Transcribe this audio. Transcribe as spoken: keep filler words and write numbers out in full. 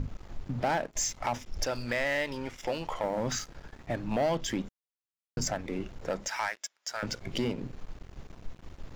But after many phone calls and more tweets on Sunday, the tide turned again.